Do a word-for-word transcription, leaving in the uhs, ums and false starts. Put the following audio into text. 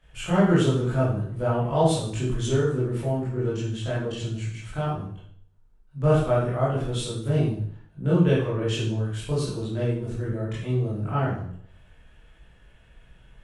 Prescribers of the covenant vowed also to preserve the reformed religion established in the Church of Scotland, but by the artifice of Vane, no declaration more explicit was made with regard to England and Ireland.